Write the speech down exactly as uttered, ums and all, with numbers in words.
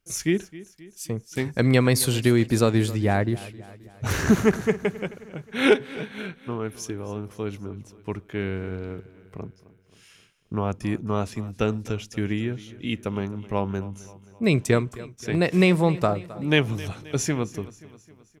Seguir? Sim. Sim. A minha mãe sugeriu episódios diários. Não é possível, infelizmente, porque pronto, não há, ti- não há assim tantas teorias e também provavelmente nem tempo, nem, nem vontade. Nem vontade, acima de tudo.